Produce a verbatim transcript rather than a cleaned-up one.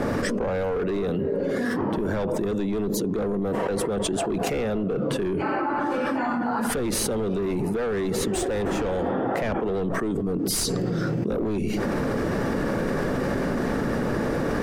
first priority, and to help the other units of government as much as we can, but to face some of the very substantial capital improvements that we